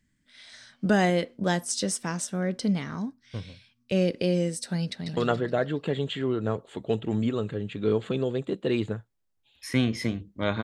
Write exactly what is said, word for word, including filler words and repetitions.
But let's just fast forward to now. Uhum. It is twenty twenty-one. Ou, na verdade, o que a gente, né, foi contra o Milan que a gente ganhou foi em noventa e três, né? Sim, sim. Uhum.